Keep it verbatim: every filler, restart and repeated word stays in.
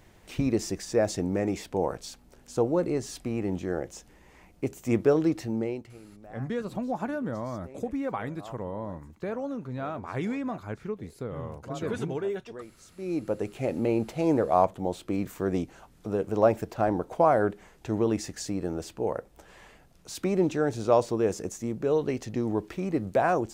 key to success in many sports. So what is speed endurance? It's the ability to maintain. 엔비에이에서 성공하려면 코비의 마인드처럼 때로는 그냥 마이웨이만 갈 필요도 있어요. 음, 그렇죠. 그래서 머레이가 쭉 speed, but they can't maintain their optimal speed for the, the the length of time required to really succeed in the sport. Speed endurance is also this. It's the ability to do repeated bouts